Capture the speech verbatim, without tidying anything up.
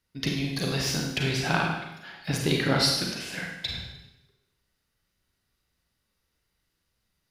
Continue to listen to his heart as they cross the desert.